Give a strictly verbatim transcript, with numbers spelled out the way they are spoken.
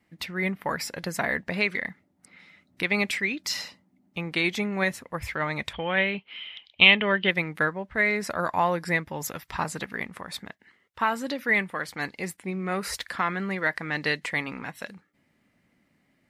to reinforce a desired behavior. Giving a treat, engaging with or throwing a toy, and or giving verbal praise are all examples of positive reinforcement. Positive reinforcement is the most commonly recommended training method.